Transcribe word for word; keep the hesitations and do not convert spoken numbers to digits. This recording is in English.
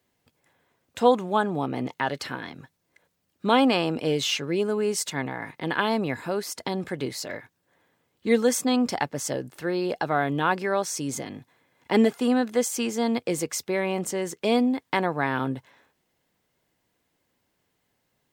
told one woman at a time. My name is Cherie Louise Turner, and I am your host and producer. You're listening to episode three of our inaugural season, and the theme of this season is experiences in and around